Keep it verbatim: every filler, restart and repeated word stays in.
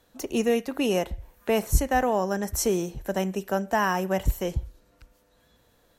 I ddweud y gwir, beth sydd ar ôl yn y tŷ fyddai'n ddigon da i werthu.